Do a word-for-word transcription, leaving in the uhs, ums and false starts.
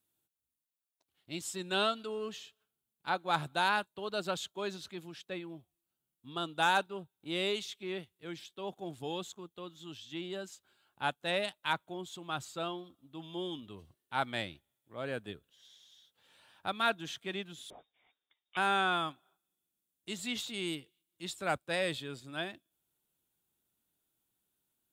ensinando-os a guardar todas as coisas que vos tenho mandado, e eis que eu estou convosco todos os dias até a consumação do mundo. Amém. Glória a Deus. Amados, queridos, ah, existem estratégias, né,